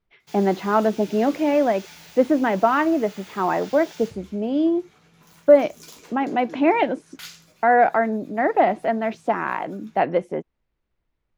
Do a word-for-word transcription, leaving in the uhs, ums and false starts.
And the child is thinking, okay, like, this is my body, this is how I work, this is me. But my, my parents are, are nervous and they're sad that this is